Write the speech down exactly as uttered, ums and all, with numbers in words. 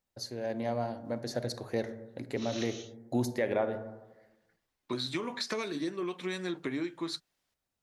La ciudadanía va, va a empezar a escoger el que más le guste, agrade. Pues yo lo que estaba leyendo el otro día en el periódico es